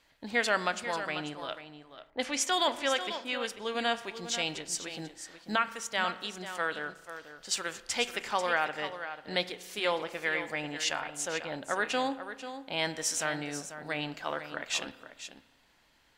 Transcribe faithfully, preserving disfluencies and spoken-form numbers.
And here's our much here's more, our rainy, much more look. rainy look. And if we still don't feel like the hue is blue enough, we can change it. So we can knock this down even further to sort of take the color out of it and make it feel like a very rainy shot. So again, original, and this is our new rain color correction.